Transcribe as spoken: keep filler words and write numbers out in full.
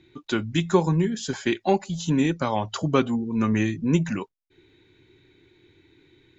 l'hôte bicornu se fait enquiquiner par un troubadour nommé Niglo.